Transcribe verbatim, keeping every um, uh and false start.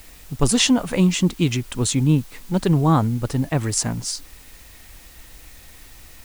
The position of ancient Egypt was unique, not in one, but in every sense.